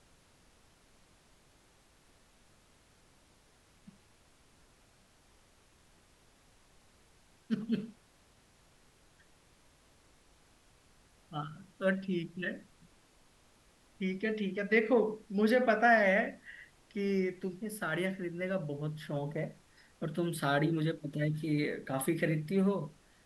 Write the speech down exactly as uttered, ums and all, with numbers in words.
हाँ तो ठीक है, ठीक है, ठीक है। देखो, मुझे पता है कि तुम्हें साड़ियाँ खरीदने का बहुत शौक है, और तुम साड़ी मुझे पता है कि काफी खरीदती हो।